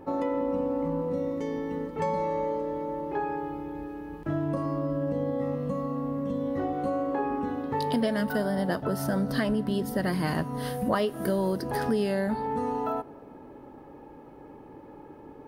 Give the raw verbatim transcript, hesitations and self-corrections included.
And then I'm filling it up with some tiny beads that I have, white, gold, clear.